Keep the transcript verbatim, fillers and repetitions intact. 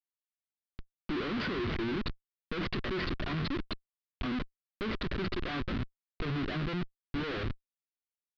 We also include both acoustic artist and post-acoustic album from his album Raw.